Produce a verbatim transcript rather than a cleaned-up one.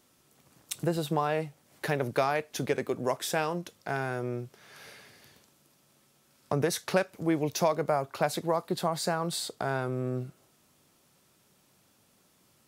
this is my kind of guide to get a good rock sound. Um, on this clip, we will talk about classic rock guitar sounds. Um,